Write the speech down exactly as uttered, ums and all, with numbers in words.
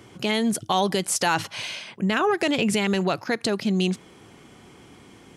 All good stuff. Now we're going to examine what crypto can mean